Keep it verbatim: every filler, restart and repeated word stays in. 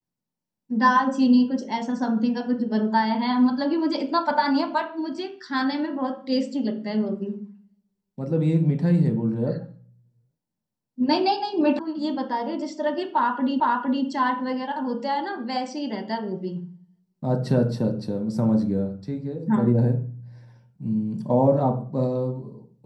दालचीनी कुछ ऐसा समथिंग का कुछ बनता है, मतलब कि मुझे इतना पता नहीं है, बट मुझे खाने में बहुत टेस्टी लगता है वो भी। मतलब ये एक मिठाई है बोल रहे हैं आप? नहीं नहीं नहीं, मिठू ये बता रही हूँ, जिस तरह की पापड़ी पापड़ी चाट वगैरह होता है ना, वैसे ही रहता है वो भी। अच्छा अच्छा अच्छा, मैं समझ गया, ठीक है, बढ़िया हाँ। है। हम्म, और आप